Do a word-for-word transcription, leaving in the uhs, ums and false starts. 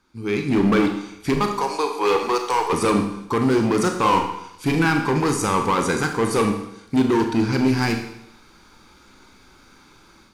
Huế nhiều mây, phía Bắc có mưa vừa, mưa to và dông, có nơi mưa rất to. Phía Nam có mưa rào và rải rác có dông, nhiệt độ từ hai mươi hai